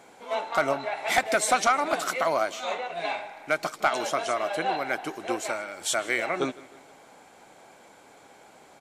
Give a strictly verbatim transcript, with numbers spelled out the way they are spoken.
قال لهم حتى الشجرة ما تقطعوهاش، لا تقطعوا شجرة ولا تؤذوا صغيرا.